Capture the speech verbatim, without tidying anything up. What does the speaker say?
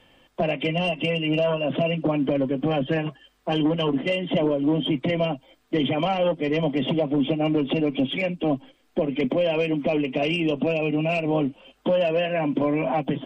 para que nada quede librado al azar en cuanto a lo que pueda ser alguna urgencia o algún sistema de llamado. Queremos que siga funcionando el cero ochocientos, porque puede haber un cable caído, puede haber un árbol, puede haber, por, a pesar